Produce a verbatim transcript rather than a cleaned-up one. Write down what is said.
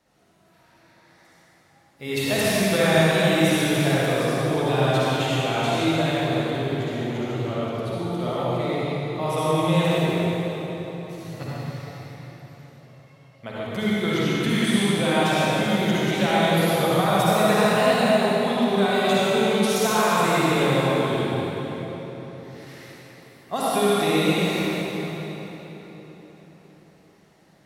És eszünkbe idézőket az óvodás, iskolás évek, vagy a gyökös gyógyulatokat az útra, oké, az, ami miért jó. Meg a pünkösdi tűzugrás, a pünkösdi királyokat választani, de hát ennek a kultúrája és a több száz évére volt jó. Az történik,